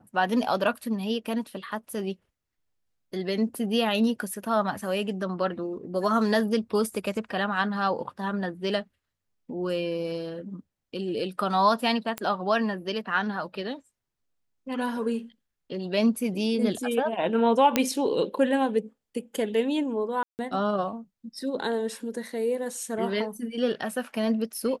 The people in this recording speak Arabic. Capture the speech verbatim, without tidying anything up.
بعدين ادركت ان هي كانت في الحادثة دي. البنت دي يا عيني قصتها مأساوية جدا برضو، باباها منزل بوست كاتب كلام عنها، واختها منزلة، والقنوات يعني بتاعت الاخبار نزلت عنها وكده. يا لهوي. البنت دي انتي للأسف. الموضوع بيسوء كل ما بتتكلمي، الموضوع عمال اه. بيسوء. انا مش متخيلة الصراحة. البنت دي للأسف كانت بتسوق